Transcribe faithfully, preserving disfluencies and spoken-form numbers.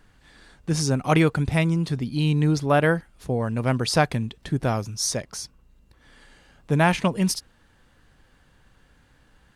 This is an audio companion to the e-newsletter for November second, two thousand six. The National Institute